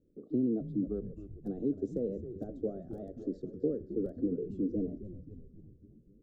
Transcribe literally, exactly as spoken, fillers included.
cleaning up some verbiage. And I hate to say it, that's why I actually support the recommendations in it.